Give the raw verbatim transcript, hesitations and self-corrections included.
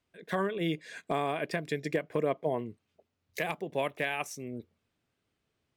currently uh, attempting to get put up on Apple Podcasts and